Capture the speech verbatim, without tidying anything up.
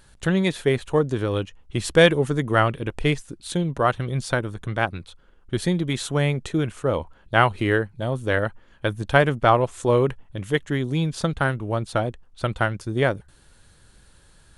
Turning his face toward the village, he sped over the ground at a pace that soon brought him in sight of the combatants, who seemed to be swaying to and fro, now here, now there, as the tide of battle flowed and victory leaned sometimes to one side, sometimes to the other.